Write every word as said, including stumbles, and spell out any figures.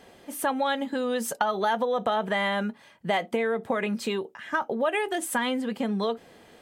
someone who's a level above them that they're reporting to, how, what are the signs we can look